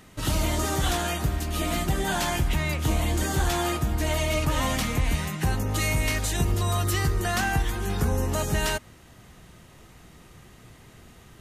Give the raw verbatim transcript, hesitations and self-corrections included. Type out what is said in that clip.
Candlelight, candlelight, candlelight, baby. 함께해준 모든 날 고맙다.